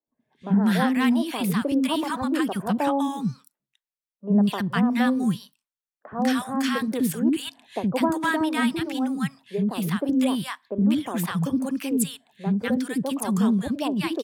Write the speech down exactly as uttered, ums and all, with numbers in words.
มหาราณีให้สาวิตรีเข้ามาพักอยู่กับพระองค์นิลปันหน้ามุยเข้าข้างกันสุดฤทธิ์แต่ก็ว่าไม่ได้นะพี่นวลยายสาวิตรีอ่ะเป็นลูกสาวของคุณขจิตนักธุรกิจเจ้าของเมืองเพชรใหญ่